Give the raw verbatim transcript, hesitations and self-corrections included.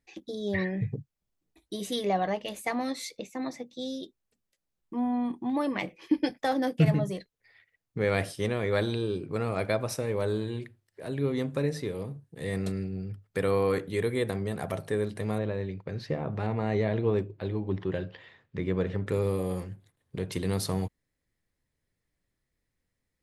Y, y sí, la verdad que estamos, estamos aquí mm, muy mal. Todos nos queremos ir. Me imagino, igual, bueno, acá pasa igual algo bien parecido, en- pero yo creo que también, aparte del tema de la delincuencia, va más allá algo de algo cultural, de que, por ejemplo, los chilenos somos